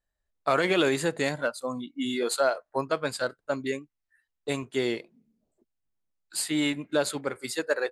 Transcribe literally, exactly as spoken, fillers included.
Ahora que lo dices, tienes razón. Y, y, o sea, ponte a pensar también en que si la superficie terrestre